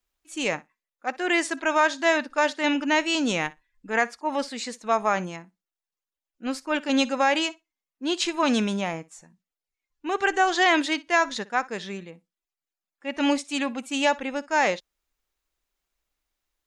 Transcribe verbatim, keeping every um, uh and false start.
те, которые сопровождают каждое мгновение городского существования. Но сколько ни говори, ничего не меняется. Мы продолжаем жить так же, как и жили. К этому стилю бытия привыкаешь.